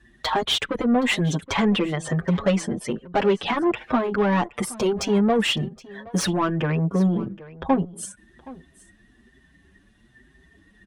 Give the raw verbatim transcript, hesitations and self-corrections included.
touched with emotions of tenderness and complacency, but we cannot find whereat this dainty emotion, this wandering gleam, points.